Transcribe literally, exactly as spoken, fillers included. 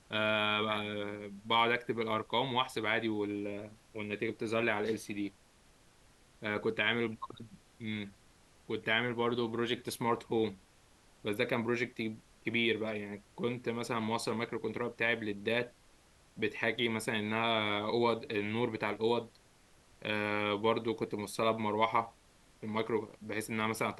آه، بقعد اكتب الارقام واحسب عادي، وال... والنتيجه بتظهر لي على ال سي دي. كنت عامل مم. كنت عامل برضو بروجكت سمارت هوم، بس ده كان بروجكت كبير بقى يعني. كنت مثلا موصل المايكرو كنترول بتاعي بليدات بتحكي مثلا انها اوض النور بتاع الاوض. آه برضو كنت موصلها بمروحه في المايكرو، بحيث انها مثلا